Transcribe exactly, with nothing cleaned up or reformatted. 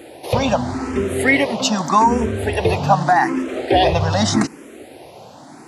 Freedom. Freedom to go, freedom to come back. Okay. And the relationship